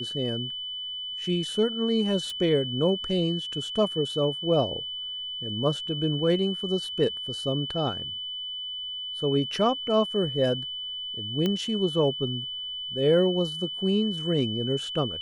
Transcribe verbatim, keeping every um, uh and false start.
his hand, she certainly has spared no pains to stuff herself well, and must have been waiting for the spit for some time. So he chopped off her head, and when she was opened, there was the Queen's ring in her stomach.